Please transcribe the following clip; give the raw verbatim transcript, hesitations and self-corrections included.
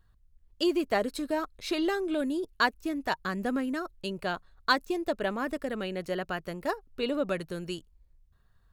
ఇది తరచుగా షిల్లాంగ్లోని అత్యంత అందమైన ఇంకా అత్యంత ప్రమాదకరమైన జలపాతంగా పిలువబడుతుంది.